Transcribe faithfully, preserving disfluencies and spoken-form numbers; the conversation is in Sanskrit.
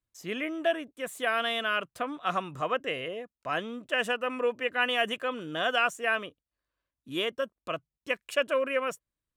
सिलिण्डर् इत्यस्य आनयनार्थम् अहं भवते पञ्चशतं रूप्यकाणि अधिकं न दास्यामि। एतत् प्रत्यक्षचौर्यमस्ति।